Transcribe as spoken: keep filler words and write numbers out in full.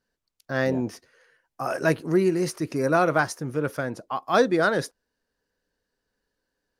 And yeah. uh, like realistically, a lot of Aston Villa fans, I- I'll be honest,